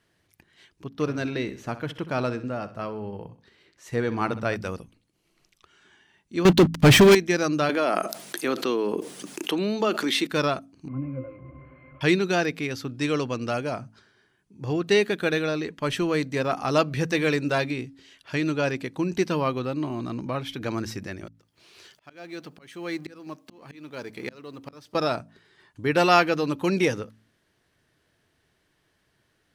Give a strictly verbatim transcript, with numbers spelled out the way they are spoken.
ಪುತ್ತೂರಿನಲ್ಲಿ ಸಾಕಷ್ಟು ಕಾಲದಿಂದ ತಾವು ಸೇವೆ ಮಾಡುತ್ತಾ ಇದ್ದವರು. ಇವತ್ತು ಪಶುವೈದ್ಯರಂದಾಗ ಇವತ್ತು ತುಂಬ ಕೃಷಿಕರ ಮನೆಗಳಲ್ಲಿ ಹೈನುಗಾರಿಕೆಯ ಸುದ್ದಿಗಳು ಬಂದಾಗ ಬಹುತೇಕ ಕಡೆಗಳಲ್ಲಿ ಪಶುವೈದ್ಯರ ಅಲಭ್ಯತೆಗಳಿಂದಾಗಿ ಹೈನುಗಾರಿಕೆ ಕುಂಠಿತವಾಗುವುದನ್ನು ನಾನು ಭಾಳಷ್ಟು ಗಮನಿಸಿದ್ದೇನೆ ಇವತ್ತು. ಹಾಗಾಗಿ ಇವತ್ತು ಪಶುವೈದ್ಯರು ಮತ್ತು ಹೈನುಗಾರಿಕೆ ಎರಡೊಂದು ಪರಸ್ಪರ ಬಿಡಲಾಗದ ಒಂದು ಕೊಂಡಿ ಅದು.